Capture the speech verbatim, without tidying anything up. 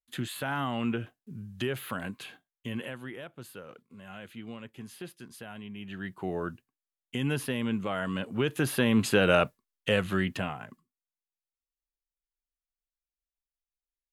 to sound different in every episode. Now, if you want a consistent sound, you need to record in the same environment with the same setup every time.